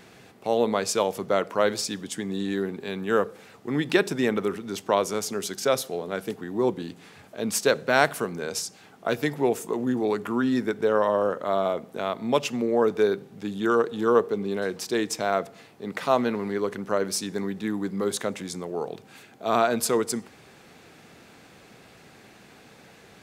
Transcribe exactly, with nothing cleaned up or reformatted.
Paul and myself about privacy between the E U and, and Europe, when we get to the end of the, this process and are successful, and I think we will be, and step back from this, I think we'll, we will agree that there are uh, uh, much more that the Euro Europe and the United States have in common when we look in privacy than we do with most countries in the world. Uh, and so it's important.